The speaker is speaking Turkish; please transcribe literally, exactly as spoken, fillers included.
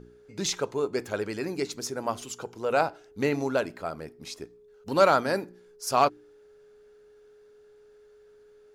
Dış kapı ve talebelerin geçmesine mahsus kapılara memurlar ikame etmişti. Buna rağmen saat